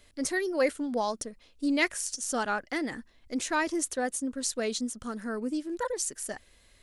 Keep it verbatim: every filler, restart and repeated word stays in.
and turning away from Walter, he next sought out Enna, and tried his threats and persuasions upon her with even better success.